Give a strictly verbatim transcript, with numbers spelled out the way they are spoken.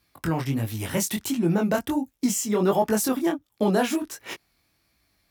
Planche du navire, reste-t-il le même bateau? Ici, on ne remplace rien, on ajoute.